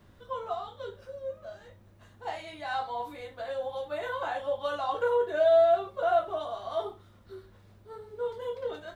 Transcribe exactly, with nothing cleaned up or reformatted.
เขาร้องกลางคืนเลยให้ยาหมอฟีนไปเขาก็ไม่หายเขาก็ร้องเท่าเดิมพ่อหมอตรงนั้นหนูจะ